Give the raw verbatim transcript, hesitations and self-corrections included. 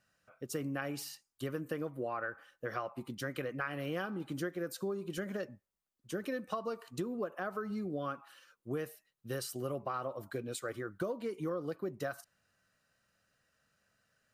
It's a nice given thing of water. Their help. You can drink it at nine a.m. You can drink it at school. You can drink it at drink it in public. Do whatever you want with this little bottle of goodness right here. Go get your Liquid Death